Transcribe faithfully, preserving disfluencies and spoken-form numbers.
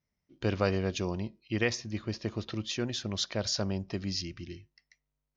Per varie ragioni, i resti di queste costruzioni sono scarsamente visibili.